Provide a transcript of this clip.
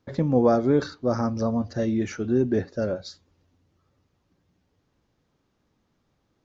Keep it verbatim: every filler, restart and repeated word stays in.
مورخ و همزمان تهیه شده بهتر است.